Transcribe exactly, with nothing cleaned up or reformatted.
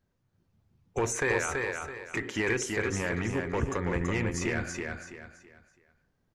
O sea, que quieres ser mi amigo por conveniencia.